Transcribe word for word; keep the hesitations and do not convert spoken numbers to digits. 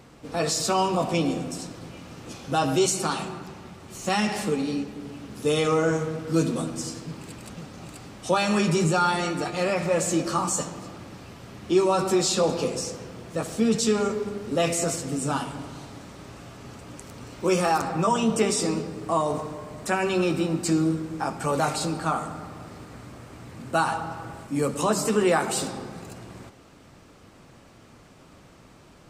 had strong opinions, but this time, thankfully, they were good ones. When we designed the L F S C concept, it was to showcase the future Lexus design. We have no intention of turning it into a production car, but your positive reaction